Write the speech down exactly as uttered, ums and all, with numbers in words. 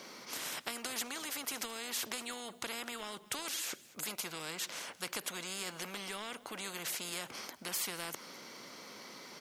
Em dois mil e vinte e dois ganhou o prémio Autores vinte e dois da categoria de melhor coreografia da sociedade.